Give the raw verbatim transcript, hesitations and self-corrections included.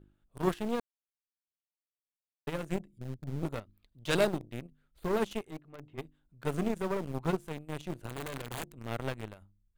रोशनिया यांचा मुलगा जलालुद्दीन सोळाशे एक मध्ये गझनीजवळ मुघल सैन्याशी झालेल्या लढाईत मारला गेला.